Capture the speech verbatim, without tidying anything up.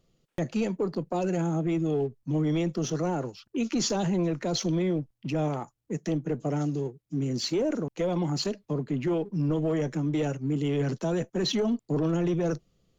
Aquí en Puerto Padre ha habido movimientos raros y quizás en el caso mío ya estén preparando mi encierro. ¿Qué vamos a hacer? Porque yo no voy a cambiar mi libertad de expresión por una libertad